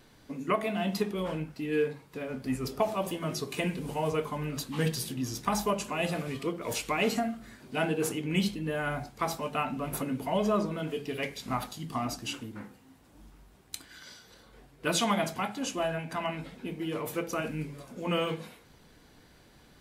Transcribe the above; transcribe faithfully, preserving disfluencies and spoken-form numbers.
und Login eintippe und die, der, dieses Pop-up, wie man es so kennt, im Browser kommt, möchtest du dieses Passwort speichern und ich drücke auf Speichern, landet es eben nicht in der Passwortdatenbank von dem Browser, sondern wird direkt nach KeePass geschrieben. Das ist schon mal ganz praktisch, weil dann kann man irgendwie auf Webseiten ohne